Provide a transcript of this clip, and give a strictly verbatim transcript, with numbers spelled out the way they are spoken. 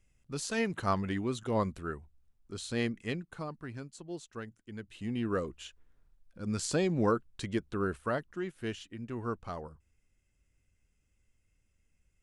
The same comedy was gone through, the same incomprehensible strength in a puny roach, and the same work to get the refractory fish into her power.